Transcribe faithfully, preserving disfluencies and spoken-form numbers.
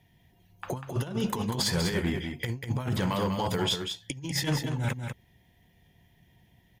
Cuando Danny conoce a Debbie en un bar llamado Mother's, inician una